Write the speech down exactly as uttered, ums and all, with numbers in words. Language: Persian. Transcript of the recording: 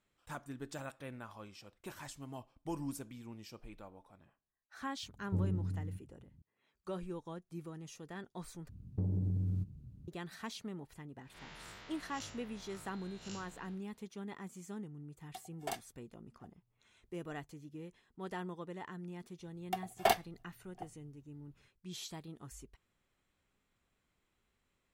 تبدیل به جرقه نهایی شد که خشم ما با روز بیرونیشو پیدا بکنه. خشم انواع مختلفی داره. گاهی اوقات دیوانه شدن آسون میگن خشم مبتنی بر ترس. این خشم به ویژه زمانی که ما از امنیت جان عزیزانمون میترسیم بروز پیدا میکنه. به عبارت دیگه ما در مقابل امنیت جانی نزدیکترین افراد زندگیمون بیشترین آسیب